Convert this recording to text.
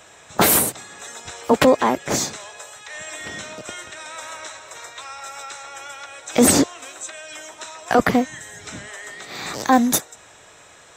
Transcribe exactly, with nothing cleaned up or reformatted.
Opal X is okay, and